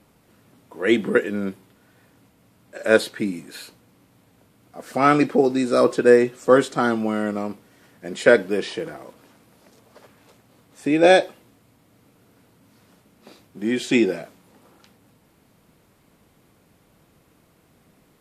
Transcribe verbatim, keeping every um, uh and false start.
Great Britain S Ps. I finally pulled these out today. First time wearing them. And check this shit out. See that? Do you see that?